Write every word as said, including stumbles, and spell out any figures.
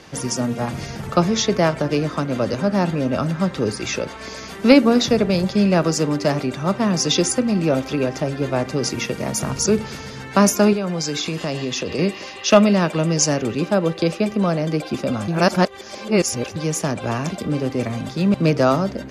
عزیزان و کاهش دغدغه خانواده‌ها در میان آنها توضیح شد. وی با اشاره به اینکه این لوازم و تحریرها به ارزش سه میلیارد ریال تهیه و توزیع شده است افزود بسته‌های آموزشی تهیه شده شامل اقلام ضروری و با کیفیتی مانند کیف مدرسه، صد برگ، مداد رنگی، مداد،